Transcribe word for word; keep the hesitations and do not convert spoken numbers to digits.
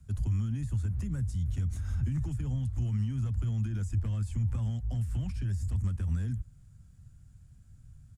être menée sur cette thématique. Une conférence pour mieux appréhender la séparation parents-enfants chez l'assistante maternelle.